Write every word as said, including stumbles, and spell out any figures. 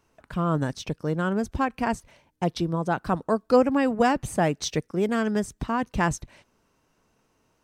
com. That's Strictly Anonymous Podcast at gmail dot com. Or go to my website, Strictly Anonymous Podcast.